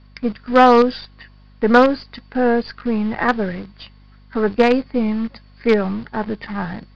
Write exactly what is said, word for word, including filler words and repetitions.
it grossed the most per-screen average for a gay-themed film at the time.